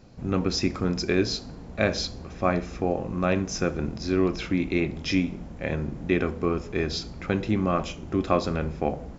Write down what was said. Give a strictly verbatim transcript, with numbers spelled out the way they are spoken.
Number sequence is S five four nine seven zero three eight G and date of birth is twentieth March two thousand four.